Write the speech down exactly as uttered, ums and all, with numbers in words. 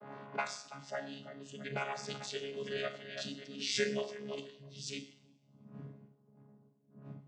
Lorsqu'il fallait se débarrasser de ce mauvais qui était chez moi, il disait